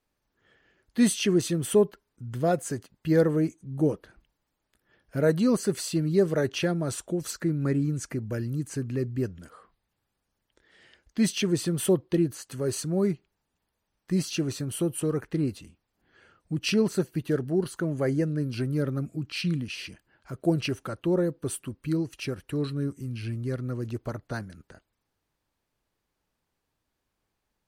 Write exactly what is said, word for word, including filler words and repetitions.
тысяча восемьсот двадцать первый год. Родился в семье врача Московской Мариинской больницы для бедных. тысяча восемьсот тридцать восьмой — тысяча восемьсот сорок третий. Учился в Петербургском военно-инженерном училище, окончив которое поступил в чертежную инженерного департамента.